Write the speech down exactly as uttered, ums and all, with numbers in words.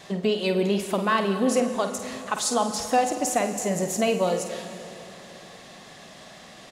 would be a relief for Mali, whose imports have slumped thirty percent since its neighbors